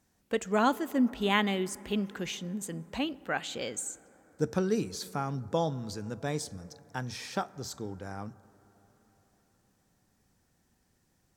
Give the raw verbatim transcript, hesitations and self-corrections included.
But rather than pianos, pincushions and paintbrushes, the police found bombs in the basement and shut the school down